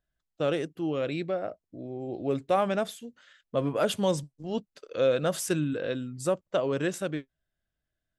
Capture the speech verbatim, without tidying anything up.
طريقته غريبة و... والطعم نفسه ما بيبقاش مظبوط، آه، نفس ال- الظبط او الريسبي